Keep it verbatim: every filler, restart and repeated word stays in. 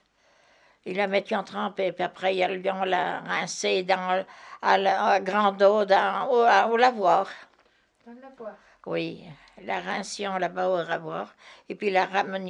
Ils la mettaient en trempée, puis après, ils on la rinçait dans à la à grande eau dans, au, au lavoir. Dans le lavoir? Oui, la rincions là-bas au lavoir, et puis la ramenions